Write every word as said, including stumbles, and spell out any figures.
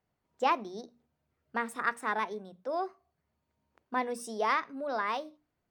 Jadi, masa aksara ini tuh manusia mulai